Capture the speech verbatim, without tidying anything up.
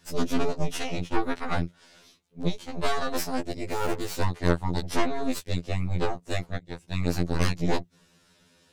It's legitimately changed over time. We can now decide that you gotta be so careful, but generally speaking, we don't think regifting is a good idea.